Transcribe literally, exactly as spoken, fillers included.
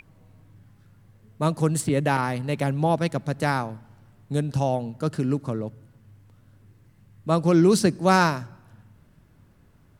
บางคนเสียดายในการมอบให้กับพระเจ้าเงินทองก็คือรูปเคารพบางคนรู้สึกว่า